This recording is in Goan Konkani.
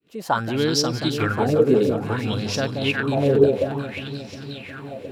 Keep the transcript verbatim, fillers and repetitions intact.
सांजवेळ सामकी गडबड जाली. महेशाक एक ईमेल धाडली.